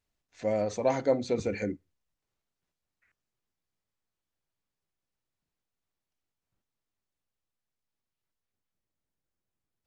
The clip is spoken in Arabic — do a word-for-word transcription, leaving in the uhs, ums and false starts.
فصراحة كان مسلسل حلو.